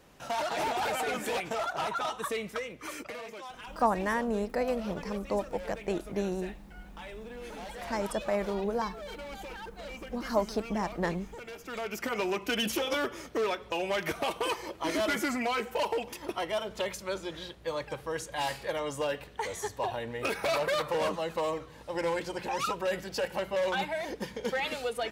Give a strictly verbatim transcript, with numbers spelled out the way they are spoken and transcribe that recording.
ก่อนหน้านี้ก็ยังเห็นทำตัวปกติดีใครจะไปรู้ล่ะว่าเขาคิดแบบนั้น and I just kind of looked at each other we were like oh my god this is my fault I got a text message in like the first act and I was like this is behind me I'm not gonna pull out my phone I'm gonna wait till the commercial break to check my phone I heard Brandon was like